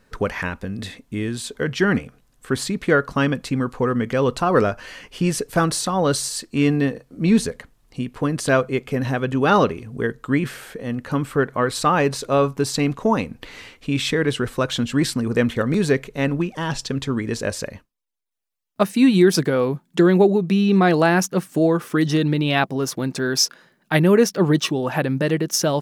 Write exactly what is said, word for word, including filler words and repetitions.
What happened is a journey. For C P R climate team reporter Miguel Otárola, he's found solace in music. He points out it can have a duality, where grief and comfort are sides of the same coin. He shared his reflections recently with N P R Music, and we asked him to read his essay. A few years ago, during what would be my last of four frigid Minneapolis winters, I noticed a ritual had embedded itself